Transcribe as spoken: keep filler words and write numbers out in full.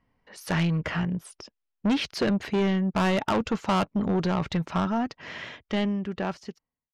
sein kannst. Nicht zu empfehlen bei Autofahrten oder auf dem Fahrrad, denn du darfst jetzt